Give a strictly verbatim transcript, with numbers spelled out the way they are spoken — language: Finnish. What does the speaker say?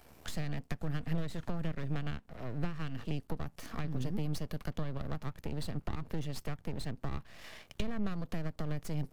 että kun hän, hän oli siis kohderyhmänä vähän liikkuvat aikuiset mm-hmm. ihmiset, jotka toivoivat aktiivisempaa, fyysisesti aktiivisempaa elämää, mutta eivät olleet siihen